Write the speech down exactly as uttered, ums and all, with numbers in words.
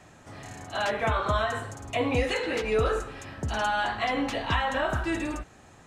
uh, dramas and music videos, uh, and I love to do